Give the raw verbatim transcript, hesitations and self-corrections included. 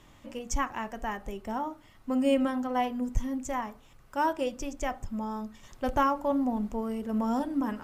cái chạc à cái ta tây cáo mà người mang cái lại nụ than chạy có cái chi chập thầm mong là tao con mồn bồi là mớn màn